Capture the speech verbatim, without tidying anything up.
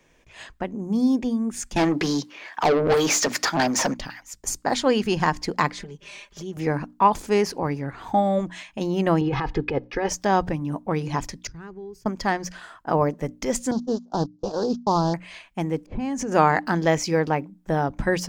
But meetings can be a waste of time sometimes, especially if you have to actually leave your office or your home and you know you have to get dressed up and you or you have to travel sometimes or the distances are very far and the chances are unless you're like the person